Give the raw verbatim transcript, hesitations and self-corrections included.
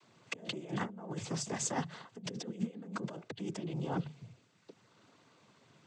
Am y wythnos nesaf, dydw i ddim yn gwybod pryd yn union.